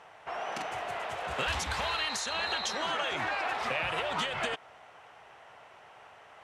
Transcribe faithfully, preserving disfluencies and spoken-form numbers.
That's caught inside the twenty. And he'll get this.